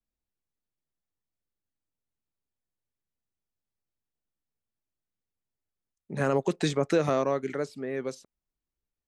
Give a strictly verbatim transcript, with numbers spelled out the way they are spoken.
انا ما كنتش بطيئها يا راجل، رسم ايه بس.